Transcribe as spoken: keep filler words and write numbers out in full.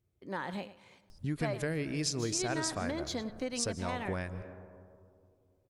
Not, hey, you can very easily satisfy them, said Nell Gwyn.